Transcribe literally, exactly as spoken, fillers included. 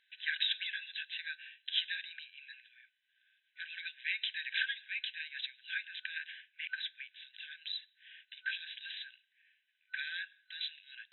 약속이라는 것 자체가 기다림이 있는 거예요. 그래서 우리가 왜 기다려? 하나님 왜 기다리게 하시고 why does God make us wait sometimes? Because listen, God doesn't want to